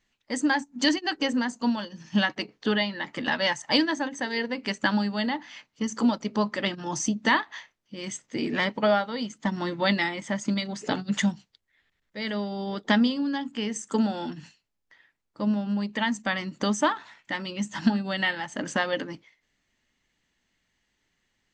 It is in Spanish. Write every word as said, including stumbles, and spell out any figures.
Es más, yo siento que es más como la textura en la que la veas. Hay una salsa verde que está muy buena, que es como tipo cremosita. Este, la he probado y está muy buena. Esa sí me gusta mucho. Pero también una que es como, como muy transparentosa, también está muy buena la salsa verde.